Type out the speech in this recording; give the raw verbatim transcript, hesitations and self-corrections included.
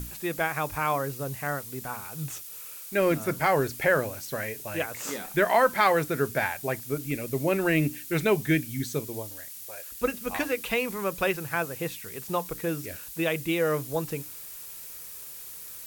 fantasy about how power is inherently bad. No, it's um, the power is perilous, right? Like, yes. Yeah. There are powers that are bad. Like, the you know, the One Ring, there's no good use of the One Ring. But but it's because um, it came from a place and has a history. It's not because yeah. the idea of wanting...